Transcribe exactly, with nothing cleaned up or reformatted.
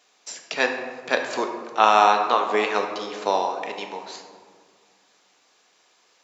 canned pet food are not very healthy for animals